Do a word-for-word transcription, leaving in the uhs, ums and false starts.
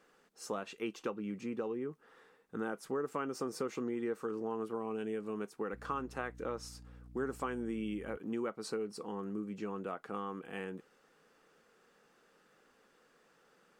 slash H W G W. And that's where to find us on social media for as long as we're on any of them. It's where to contact us, where to find the uh, new episodes on movie john dot com, and